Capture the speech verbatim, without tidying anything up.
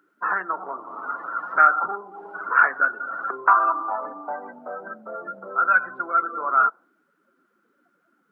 hay nokon saakun maxay dhali adaa ka jawaabi doonaa